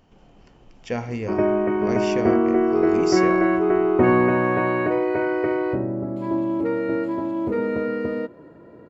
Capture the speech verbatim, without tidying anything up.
Cahaya, Aisyah, and Alicia.